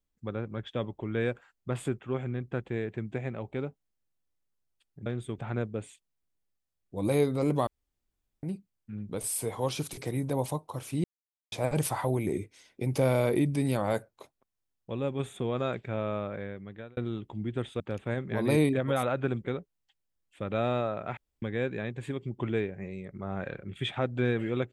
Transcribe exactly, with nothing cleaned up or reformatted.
ملا- مالكش دعوه بالكليه، بس تروح ان انت ت- تمتحن او كده، ساينس وامتحانات بس. والله ده اللي بعمله. مم. بس حوار شيفت كارير ده بفكر فيه، مش عارف احول لايه. انت ايه الدنيا معاك؟ والله بص، هو انا كمجال الكمبيوتر ساينس انت فاهم يعني، والله تعمل بف... على قد الامكان. فده احسن مجال يعني. انت سيبك من الكليه يعني، ما مفيش حد بيقول لك